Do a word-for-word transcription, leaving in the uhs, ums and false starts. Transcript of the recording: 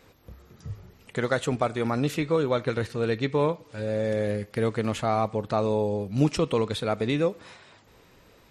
Creo que ha hecho un partido magnífico, igual que el resto del equipo. Eh, creo que nos ha aportado mucho todo lo que se le ha pedido.